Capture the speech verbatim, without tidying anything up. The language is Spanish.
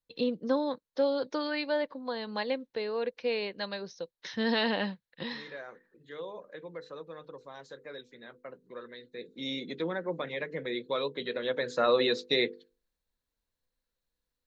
Y no, todo, todo iba de como de mal en peor que no me gustó. Mira, yo he conversado con otro fan acerca del final particularmente y yo tengo una compañera que me dijo algo que yo no había pensado y es que